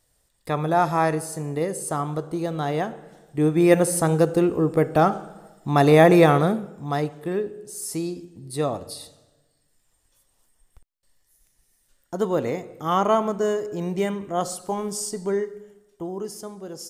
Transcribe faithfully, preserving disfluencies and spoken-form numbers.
കമല ഹാരിസിൻ്റെ സാമ്പത്തിക നയ രൂപീകരണ സംഘത്തിൽ ഉൾപ്പെട്ട മലയാളിയാണ് മൈക്കിൾ സി ജോർജ്. അതുപോലെ ആറാമത് ഇന്ത്യൻ റെസ്പോൺസിബിൾ ടൂറിസം പുരസ്കാരം